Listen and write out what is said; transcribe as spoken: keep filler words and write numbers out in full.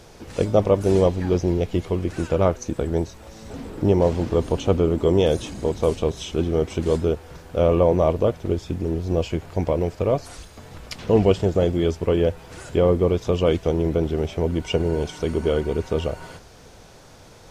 Tak naprawdę nie ma w ogóle z nim jakiejkolwiek interakcji, tak więc nie ma w ogóle potrzeby, by go mieć, bo cały czas śledzimy przygody Leonarda, który jest jednym z naszych kompanów teraz. On właśnie znajduje zbroję Białego Rycerza i to nim będziemy się mogli przemieniać w tego Białego Rycerza.